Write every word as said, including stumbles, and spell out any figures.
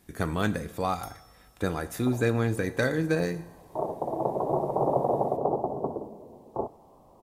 come Monday, fly. Then like Tuesday, Wednesday, Thursday,